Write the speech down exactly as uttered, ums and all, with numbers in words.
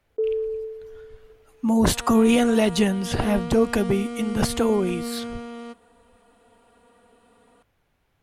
Most Korean legends have Dokkaebi in the stories.